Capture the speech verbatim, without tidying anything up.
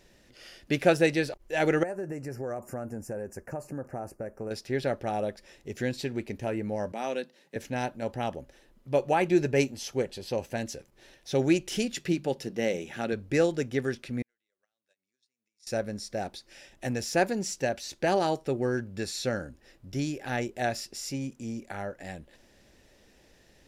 Because they just, I would have rather they just were upfront and said, it's a customer prospect list. Here's our products. If you're interested, we can tell you more about it. If not, no problem. But why do the bait and switch? It's so offensive. So we teach people today how to build a giver's community around them using these seven steps. And the seven steps spell out the word discern. D I S C E R N.